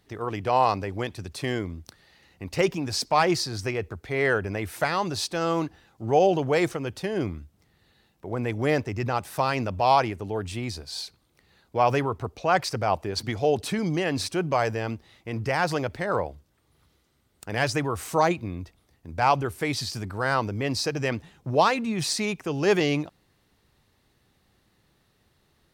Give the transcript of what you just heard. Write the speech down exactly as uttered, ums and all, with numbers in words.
the early dawn, they went to the tomb, and taking the spices they had prepared, and they found the stone rolled away from the tomb. But when they went, they did not find the body of the Lord Jesus. While they were perplexed about this, behold, two men stood by them in dazzling apparel. And as they were frightened and bowed their faces to the ground, the men said to them, "Why do you seek the living